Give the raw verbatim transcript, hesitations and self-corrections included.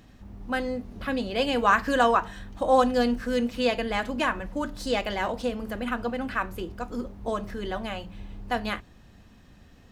มันทำอย่างนี้ได้ไงวะคือเราอะโอนเงินคืนเคลียร์กันแล้วทุกอย่างมันพูดเคลียร์กันแล้วโอเคมึงจะไม่ทำก็ไม่ต้องทำสิก็คือโอนคืนแล้วไงแต่เนี้ย